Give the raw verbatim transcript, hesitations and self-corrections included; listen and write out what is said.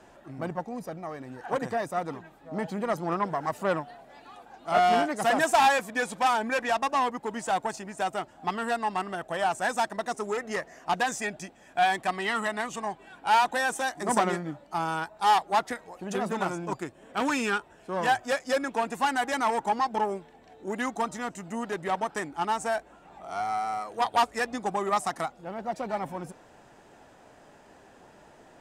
But the Pacun said no. What the guys I don't know. Me to just one number, my friend. Sanyesa ha fide supa amre bia baba obi ko bisa akwachi bisa tan ma me hwe no ma no me koya asa esa ka meka se we die adanse enti nka me hwe na nso no akoya se nsani ah ah watwe okay enwia ya ya ni quantify na dia na wo koma bro would you continue to do the duaboten and answer uh what what ya din ko bo wi wasakra ya meka cha Ghana for